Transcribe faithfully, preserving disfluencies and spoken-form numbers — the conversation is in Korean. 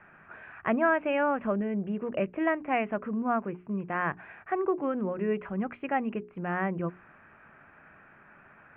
안녕하세요. 저는 미국 애틀랜타에서 근무하고 있습니다. 한국은 월요일 저녁 시간이겠지만 여